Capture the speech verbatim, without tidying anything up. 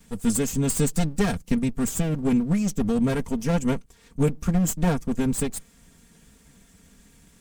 The physician-assisted death can be pursued when reasonable medical judgment would produce death within six